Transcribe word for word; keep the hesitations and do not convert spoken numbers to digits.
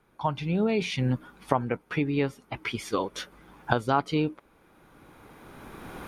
Continuation from the previous episode, Hazati